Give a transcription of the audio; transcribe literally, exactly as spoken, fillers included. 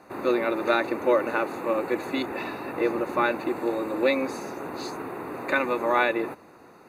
Building out of the back, important to have uh, good feet, able to find people in the wings, just kind of a variety.